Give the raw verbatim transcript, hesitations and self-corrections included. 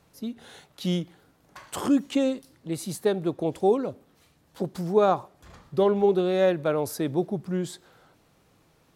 qui truquait les systèmes de contrôle pour pouvoir, dans le monde réel, balancer beaucoup plus